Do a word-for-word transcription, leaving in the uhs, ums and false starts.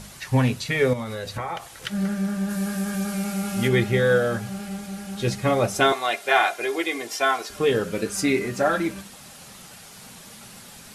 twenty-two on the top, you would hear just kind of a sound like that, but it wouldn't even sound as clear. But it's see, it's already